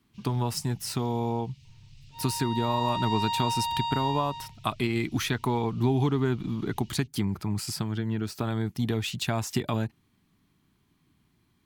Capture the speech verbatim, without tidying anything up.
tom vlastně, co, co si udělala, nebo začala se připravovat a i už jako dlouhodobě, jako předtím, k tomu se samozřejmě dostaneme v té další části, ale